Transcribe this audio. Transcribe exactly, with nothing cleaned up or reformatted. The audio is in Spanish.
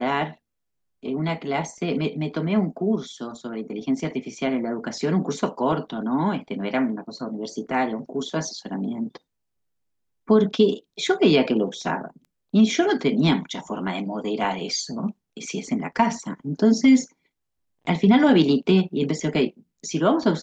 dar una clase, me, me tomé un curso sobre inteligencia artificial en la educación, un curso corto, ¿no? Este, no era una cosa universitaria, un curso de asesoramiento. Porque yo veía que lo usaban y yo no tenía mucha forma de moderar eso, y si es en la casa. Entonces, al final lo habilité y empecé, ok, si lo vamos a